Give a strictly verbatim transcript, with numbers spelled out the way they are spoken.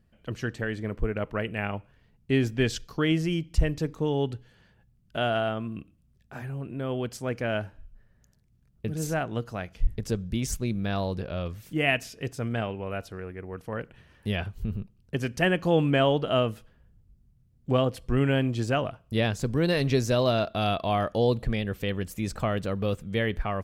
I'm sure Terry's going to put it up right now, is this crazy tentacled, um, I don't know, it's like a, what it's, does that look like? It's a beastly meld of... Yeah, it's it's a meld. Well, that's a really good word for it. Yeah. It's a tentacle meld of, well, it's Bruna and Gisela. Yeah, so Bruna and Gisela uh, are old Commander favorites. These cards are both very powerful